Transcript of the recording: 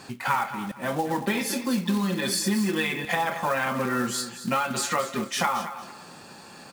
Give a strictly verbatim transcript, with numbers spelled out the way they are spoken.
copy. And what we're basically doing is simulating pad parameters, non-destructive chop.